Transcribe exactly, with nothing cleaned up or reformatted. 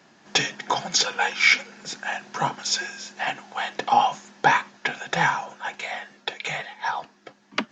did consolations and promises, and went off back to the town again to get help.